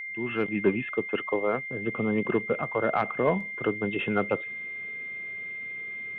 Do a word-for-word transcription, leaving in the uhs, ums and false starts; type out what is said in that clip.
duże widowisko cyrkowe w wykonaniu grupy Accore Acro, które odbędzie się na placu